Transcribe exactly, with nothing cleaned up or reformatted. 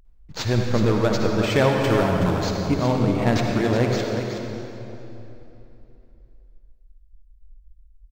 him from the rest of the shell tarantulas. He only has three legs.